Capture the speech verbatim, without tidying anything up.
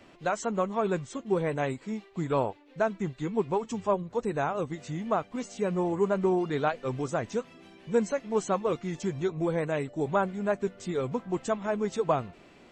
đã săn đón Hojlund suốt mùa hè này khi Quỷ Đỏ đang tìm kiếm một mẫu trung phong có thể đá ở vị trí mà Cristiano Ronaldo để lại ở mùa giải trước. Ngân sách mua sắm ở kỳ chuyển nhượng mùa hè này của Man United chỉ ở mức một trăm hai mươi triệu bảng.